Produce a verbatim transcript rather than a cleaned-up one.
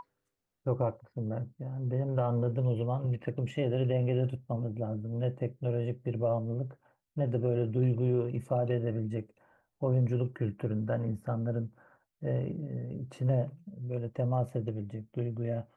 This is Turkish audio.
Çok haklısın ben. Yani benim de anladığım o zaman bir takım şeyleri dengede tutmamız lazım. Ne teknolojik bir bağımlılık ne de böyle duyguyu ifade edebilecek oyunculuk kültüründen insanların e, e, içine böyle temas edebilecek, duyguya